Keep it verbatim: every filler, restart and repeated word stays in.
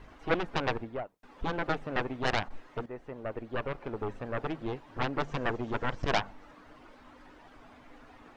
Si él está enladrillado, ¿quién lo desenladrillará? El desenladrillador que lo desenladrille, buen desenladrillador será.